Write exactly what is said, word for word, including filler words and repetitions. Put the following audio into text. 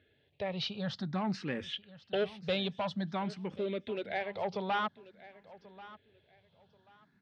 Tijdens je eerste dansles? Of ben je pas met dansen begonnen toen het eigenlijk al te laat was?